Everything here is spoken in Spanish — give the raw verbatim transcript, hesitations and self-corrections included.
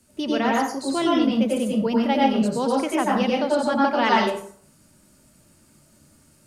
Víboras usualmente se encuentran en los bosques abiertos o matorrales.